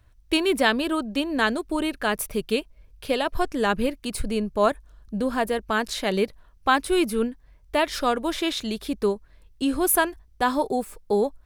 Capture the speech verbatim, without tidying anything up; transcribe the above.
তিনি জমির উদ দিন নানুপুরির কাছ থেকে খেলাফত লাভের কিছুদিন পর দুহাজার পাঁচ সালের পাঁচই জুন তাঁর সর্বশেষ লিখিত ইহসান তাওউফ ও